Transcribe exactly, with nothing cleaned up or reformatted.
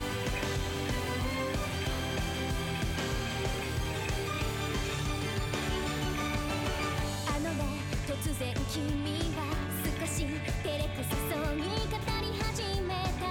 突然君は少し照れくさそうに語り始めた。